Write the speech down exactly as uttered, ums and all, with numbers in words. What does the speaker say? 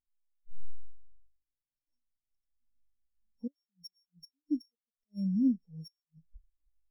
восемьдесят девять и больше.